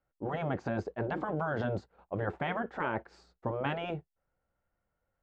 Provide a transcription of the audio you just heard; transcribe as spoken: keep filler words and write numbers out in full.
remixes, and different versions of your favorite tracks from many